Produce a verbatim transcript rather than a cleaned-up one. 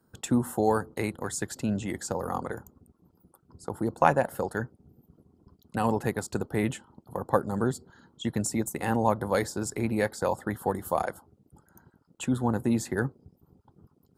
two, four, eight, or sixteen G accelerometer. So if we apply that filter, now it'll take us to the page of our part numbers. As you can see, it's the Analog Devices A D X L three forty-five. Choose one of these here.